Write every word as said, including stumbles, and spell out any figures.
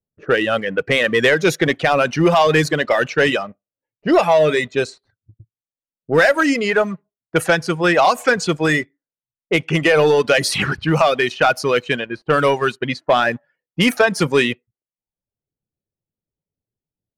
Trae Young in the paint. I mean, they're just going to count on Jrue Holiday's going to guard Trae Young. Jrue Holiday just, wherever you need him defensively, offensively, it can get a little dicey with Jrue Holiday's shot selection and his turnovers, but he's fine. Defensively,